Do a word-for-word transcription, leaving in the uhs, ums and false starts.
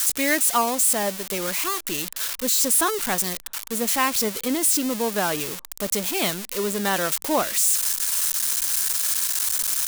spirits all said that they were happy, which to some present was a fact of inestimable value, but to him it was a matter of course.